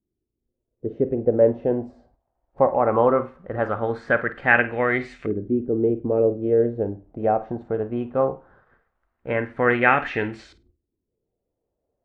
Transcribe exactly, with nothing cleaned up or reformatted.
the shipping dimensions. For automotive, it has a whole separate categories for the vehicle make, model, years, and the options for the vehicle. And for the options,